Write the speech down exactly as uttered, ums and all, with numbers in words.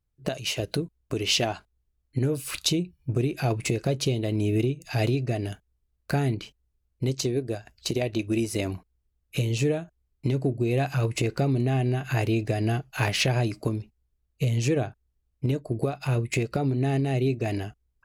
ishatu buri shaaha n'obufuki buri aha bucweka kyenda n'ibiri ahari igana kandi n'ekibiga kiri aha digurizi emwe. Enjura n'ekugwera aha bucweka munaana ahari igana aha shaaha ikumi. Enjura n'ekugwa aha bucweka munaana ahari igana